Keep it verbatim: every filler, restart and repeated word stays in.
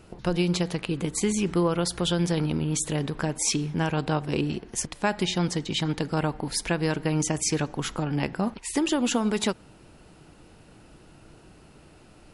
podjęcia takiej decyzji było rozporządzenie ministra edukacji narodowej z dwa tysiące dziesiątego roku w sprawie organizacji roku szkolnego, z tym, że muszą być